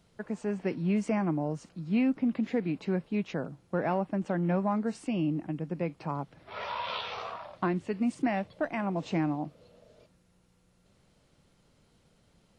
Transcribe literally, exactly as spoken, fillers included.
circuses that use animals, you can contribute to a future where elephants are no longer seen under the big top. I'm Sydney Smith for Animal Channel.